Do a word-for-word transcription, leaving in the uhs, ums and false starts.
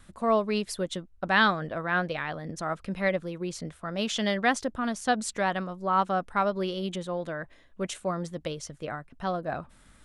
Coral reefs which abound around the islands are of comparatively recent formation and rest upon a substratum of lava probably ages older, which forms the base of the archipelago.